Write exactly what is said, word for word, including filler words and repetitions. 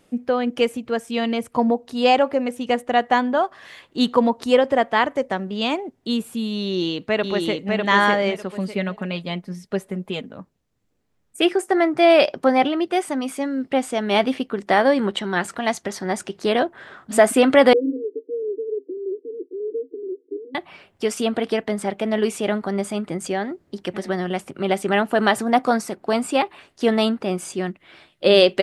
en qué situaciones, cómo quiero que me sigas tratando y cómo quiero tratarte también. Y sí, pero pues eh, nada de eso funcionó con ella, entonces pues te entiendo. Sí, justamente poner límites a mí siempre se me ha dificultado y mucho más con las personas que quiero. O sea, siempre doy... Yo siempre quiero pensar que no lo hicieron con esa intención y que pues bueno, lasti- me lastimaron fue más una consecuencia que una intención. Eh,